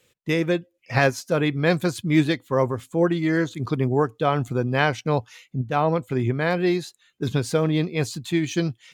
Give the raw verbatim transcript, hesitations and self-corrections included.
David has studied Memphis music for over forty years, including work done for the National Endowment for the Humanities, the Smithsonian Institution,